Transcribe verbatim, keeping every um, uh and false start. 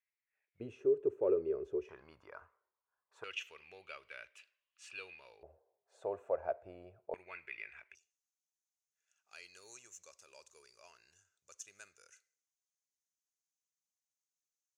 Be sure to follow me on social media. Search for Mo Gaudat, Slow-Mo, Soul for Happy, or one billion Happy. I know you've got a lot going on, but remember,